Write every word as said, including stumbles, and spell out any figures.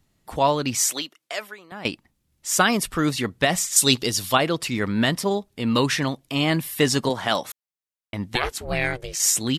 quality sleep every night. Science proves your best sleep is vital to your mental, emotional, and physical health. And that's where the Sleep